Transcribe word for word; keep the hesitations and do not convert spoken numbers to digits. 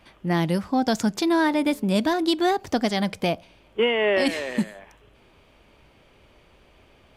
なるほど、そっちのあれです。ネバーギブアップとかじゃなくて。いえ